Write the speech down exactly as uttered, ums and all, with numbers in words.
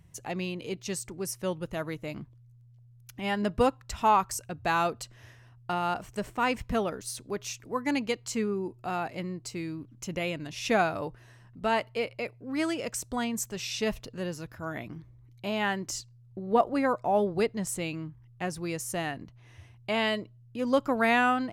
I mean, it just was filled with everything. And the book talks about uh, the five pillars, which we're going to get to uh, into today in the show, but it, it really explains the shift that is occurring and what we are all witnessing as we ascend. And you look around